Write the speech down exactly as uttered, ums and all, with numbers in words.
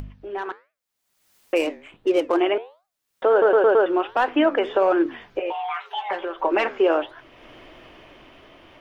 una manera de, y de poner en todo, todo, todo el mismo espacio, que son eh, las tiendas, los comercios,